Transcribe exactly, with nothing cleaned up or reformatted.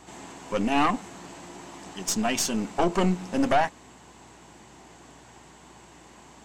But now it's nice and open in the back.